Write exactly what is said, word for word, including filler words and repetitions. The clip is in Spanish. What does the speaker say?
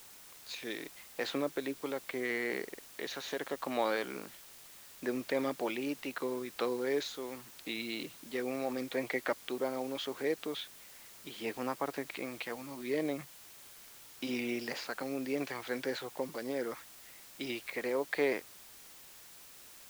Sí, es una película que es acerca como del, de un tema político y todo eso, y llega un momento en que capturan a unos sujetos y llega una parte que- en que a uno vienen y le sacan un diente enfrente de sus compañeros. Y creo que